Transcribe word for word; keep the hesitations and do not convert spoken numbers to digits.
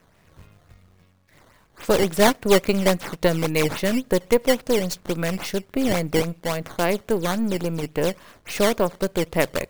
For exact working length determination, the tip of the instrument should be ending zero point five to one millimeter short of the tooth apex.